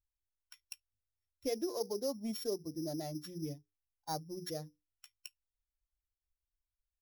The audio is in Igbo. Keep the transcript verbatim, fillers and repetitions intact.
Kedu obodo bụ isi obodo na Naịjirịa? Abuja.